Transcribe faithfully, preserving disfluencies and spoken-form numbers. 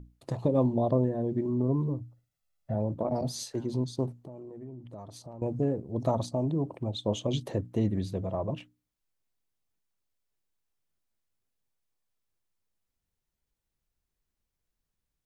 Muhtemelen vardı yani bilmiyorum da. Yani bayağı sekizinci sınıftan ne bileyim dershanede o dershanede yoktu mesela. O sadece TED'deydi bizle beraber.